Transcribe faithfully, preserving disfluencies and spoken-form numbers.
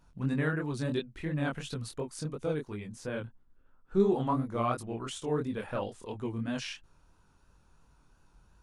When the narrative was ended, Pir Napishtim spoke sympathetically and said, "Who among the gods will restore thee to health, O Gilgamesh?"